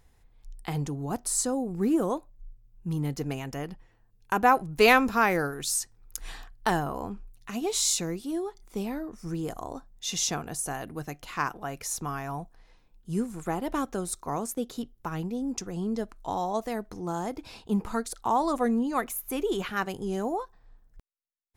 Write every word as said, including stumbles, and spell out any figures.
And what's so real? Mina demanded. About vampires. Oh, I assure you they're real, Shoshona said with a cat-like smile. You've read about those girls they keep finding drained of all their blood in parks all over New York City, haven't you?